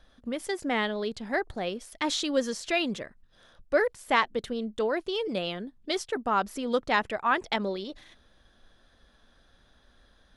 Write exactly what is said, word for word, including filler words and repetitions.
Missus Manley to her place, as she was a stranger. Bert sat between Dorothy and Nan. Mister Bobbsey looked after Aunt Emily.